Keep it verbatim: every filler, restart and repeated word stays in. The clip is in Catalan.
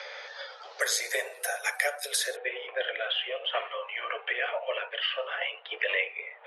Presidenta, la cap del Servei de Relacions amb la Unió Europea o la persona en qui delegue.